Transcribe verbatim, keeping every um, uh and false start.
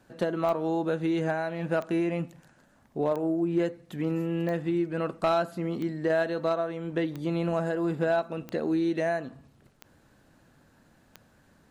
المرغوب فيها من فقير. ورويت بالنفي بن القاسم إلا لضرر بين وهل وفاق تأويلان.